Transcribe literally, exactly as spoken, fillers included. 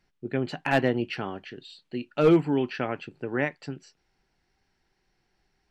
we're going to add any charges. The overall charge of the reactant